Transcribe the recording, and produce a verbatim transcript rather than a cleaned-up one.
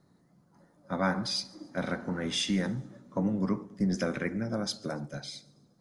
Abans es reconeixien com un grup dins del regne de les plantes.